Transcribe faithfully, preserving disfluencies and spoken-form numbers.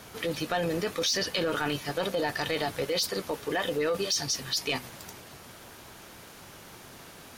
principalmente por ser el organizador de la carrera pedestre popular Beovia-San Sebastián.